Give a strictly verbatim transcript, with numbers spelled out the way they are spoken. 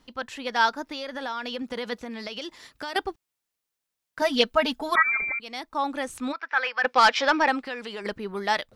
கைப்பற்றியதாக தேர்தல் ஆணையம் தெரிவித்த நிலையில் கருப்பு எப்படி கூற என காங்கிரஸ் மூத்த தலைவர் ப சிதம்பரம் கேள்வி எழுப்பியுள்ளார்.